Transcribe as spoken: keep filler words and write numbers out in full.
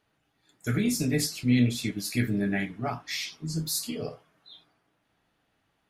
The reason this community was given the name Rush is obscure.